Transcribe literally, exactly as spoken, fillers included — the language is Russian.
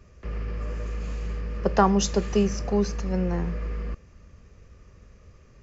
потому что ты искусственная